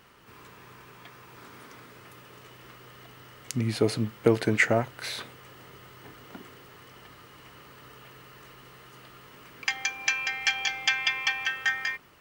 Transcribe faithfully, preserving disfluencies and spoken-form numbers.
These are some built-in tracks.